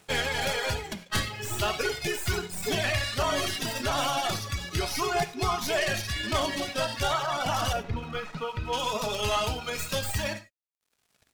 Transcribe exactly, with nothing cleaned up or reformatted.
Забити srce kao što znaš, još uvek možeš mnogo da daš. Umesto bola, umesto se